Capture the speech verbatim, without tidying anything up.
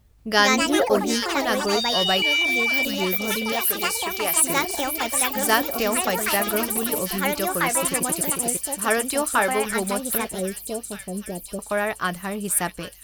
গান্ধীৰ অহিংসা নাগৰিক অবাধ্য দীৰ্ঘদিনীয়া প্ৰতিশ্ৰুতি আছিল, যাক তেওঁ সত্যাগ্ৰহ বুলি অভিহিত কৰিছিল। ভাৰতীয় সাৰ্বভৌমত্বৰ আয়ুক্ত শাসন প্ৰাপ্ত কৰাৰ আধাৰ হিচাপে